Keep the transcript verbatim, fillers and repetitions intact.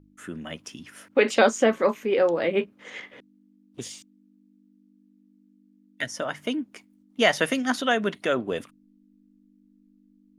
through my teeth. Which are several feet away. Yeah, so I think... Yeah, so I think that's what I would go with.